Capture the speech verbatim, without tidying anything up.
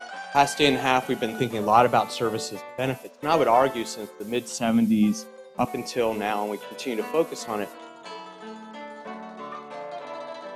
Past day and a half, we've been thinking a lot about services and benefits. And I would argue since the mid seventies up until now, and we continue to focus on it,